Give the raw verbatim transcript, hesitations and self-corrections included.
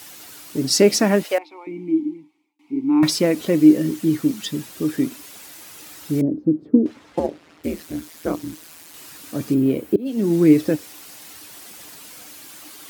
Den seksoghalvfjerds-årige Emilie blev Marshall-klaveret i huset på Fyn. Det er altså to år efter dommen, og det er en uge efter